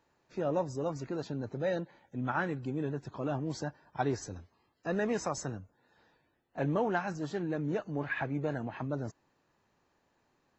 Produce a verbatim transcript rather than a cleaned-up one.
فيها لفظ لفظ كده عشان نتبين المعاني الجميلة التي قالها موسى عليه السلام. النبي صلى الله عليه وسلم المولى عز وجل لم يأمر حبيبنا محمدا